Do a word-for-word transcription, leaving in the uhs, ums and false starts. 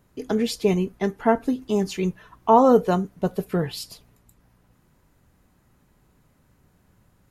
understanding and properly answering all of them but the first.